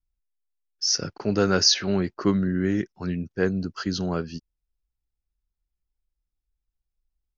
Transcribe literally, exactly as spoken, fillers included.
Sa condamnation est commuée en une peine de prison à vie.